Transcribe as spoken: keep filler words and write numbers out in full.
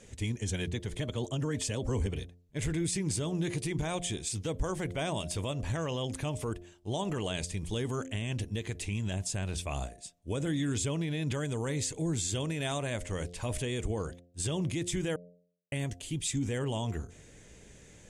Nicotine is an addictive chemical, underage sale prohibited. Introducing Zone Nicotine Pouches, the perfect balance of unparalleled comfort, longer-lasting flavor, and nicotine that satisfies. Whether you're zoning in during the race or zoning out after a tough day at work, Zone gets you there and keeps you there longer.